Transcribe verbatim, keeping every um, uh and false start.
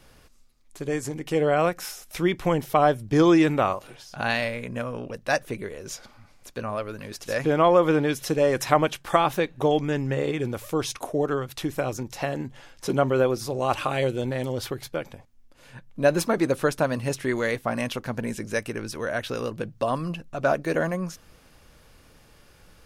Today's indicator, Alex, three point five billion dollars. I know what that figure is. It's been all over the news today. It's been all over the news today. It's how much profit Goldman made in the first quarter of two thousand ten. It's a number that was a lot higher than analysts were expecting. Now, this might be the first time in history where a financial company's executives were actually a little bit bummed about good earnings.